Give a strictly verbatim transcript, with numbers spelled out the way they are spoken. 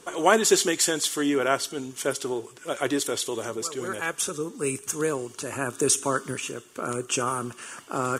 Why does this make sense for you at Aspen Festival, Ideas Festival, to have us well, doing we're that? We're absolutely thrilled to have this partnership, uh, John. Uh,